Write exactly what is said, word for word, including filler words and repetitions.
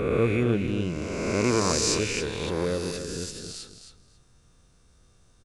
or even me, even my sisters, or whatever it is.